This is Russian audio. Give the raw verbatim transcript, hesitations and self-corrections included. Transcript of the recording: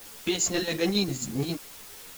Песня Лего Ниндзя.